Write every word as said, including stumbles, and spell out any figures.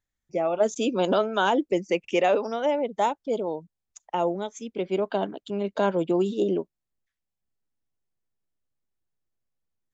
Y ahora sí, menos mal, pensé que era uno de verdad, pero aún así prefiero quedarme aquí en el carro, yo vigilo.